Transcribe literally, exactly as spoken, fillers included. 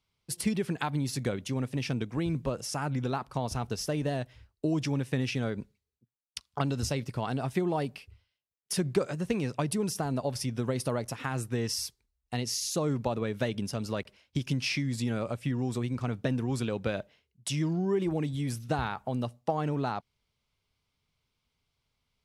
There's two different avenues to go. Do you want to finish under green, but sadly the lap cars have to stay there? Or do you want to finish, you know, under the safety car? And I feel like to go, the thing is, I do understand that obviously the race director has this, and it's so, by the way, vague in terms of like, he can choose, you know, a few rules, or he can kind of bend the rules a little bit. Do you really want to use that on the final lap?